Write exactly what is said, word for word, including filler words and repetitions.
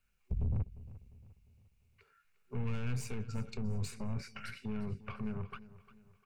Ouais, c'est exactement ça. C'est tout ce qui est euh, première impression.